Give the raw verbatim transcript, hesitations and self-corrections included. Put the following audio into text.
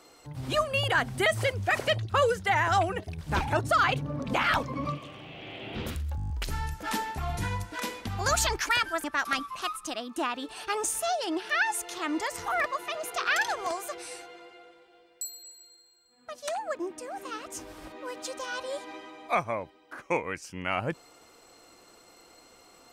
You need a disinfectant hose down! Back outside, now! Lucian Cramp was about my pets today, Daddy, and saying Hazchem does horrible things to animals. But you wouldn't do that, would you, Daddy? Of course not.